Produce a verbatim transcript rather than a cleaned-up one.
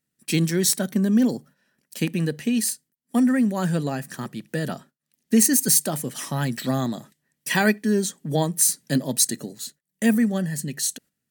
Ginger is stuck in the middle, keeping the peace, wondering why her life can't be better. This is the stuff of high drama. Characters, wants, and obstacles. Everyone has an external